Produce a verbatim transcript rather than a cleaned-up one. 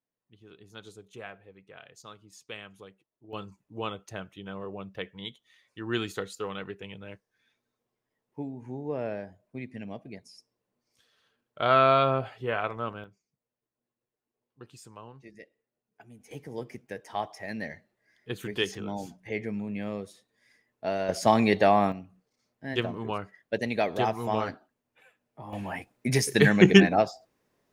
because he's not just a jab heavy guy. It's not like he spams like one one attempt, you know, or one technique. He really starts throwing everything in there. Who who uh who do you pin him up against? Uh yeah, I don't know, man. Ricky Simon. Dude, I mean, take a look at the top ten there. It's Ricky ridiculous. Simon, Pedro Munoz, uh, Song Yadong, eh, Umar. But then you got Rob Font. Oh my! Just the Nurmagomedov.